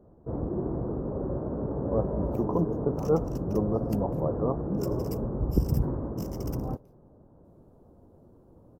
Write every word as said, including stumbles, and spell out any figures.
Was die Zukunft betrifft, wir müssen noch weiter.